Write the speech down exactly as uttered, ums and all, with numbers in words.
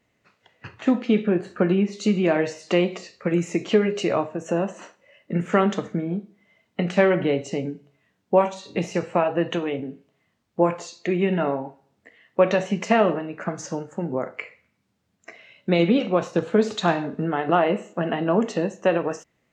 Two People's Police G D R State Police Security Officers in front of me, interrogating, "What is your father doing? What do you know? What does he tell when he comes home from work?" Maybe it was the first time in my life when I noticed that I was